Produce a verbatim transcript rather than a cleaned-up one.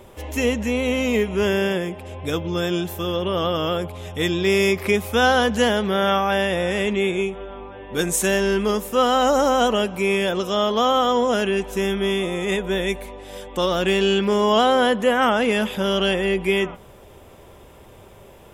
تديبك قبل الفراق اللي كفى دمع عيني، بنسى المفارق يا الغلا وارتمي بك، طار الموادع يحرق